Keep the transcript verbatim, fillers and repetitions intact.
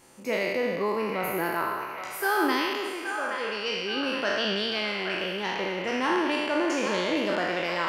So ninety six படத்துடைய remake பற்றி நீங்கள் என்ன நினைக்கிறீங்க அப்படிங்கிறத நம்மளுடைய கமெண்ட் செக்ஷனில் நீங்கள் பதிவிடலாம்.